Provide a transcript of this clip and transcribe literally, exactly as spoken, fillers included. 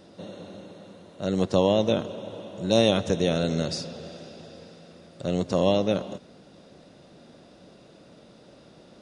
المتواضع لا يعتدي على الناس. المتواضع